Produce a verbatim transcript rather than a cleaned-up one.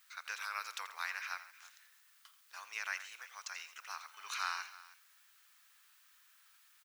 ครับเดี๋ยวทางเราจะจดไว้นะครับแล้วมีอะไรที่ไม่พอใจอีกหรือเปล่าครับคุณลูกค้า